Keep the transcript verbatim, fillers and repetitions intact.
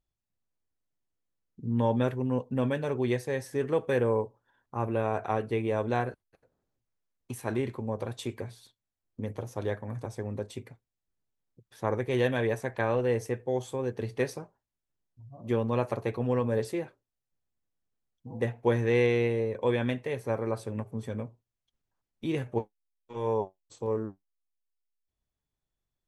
No me, orgu- no me enorgullece decirlo, pero habla, a- llegué a hablar y salir con otras chicas mientras salía con esta segunda chica. A pesar de que ella me había sacado de ese pozo de tristeza, yo no la traté como lo merecía. Después de, obviamente, esa relación no funcionó. Y después, solo